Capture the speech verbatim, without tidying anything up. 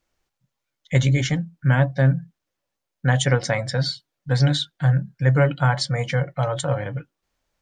Education, math and natural sciences, business and liberal arts major are also available.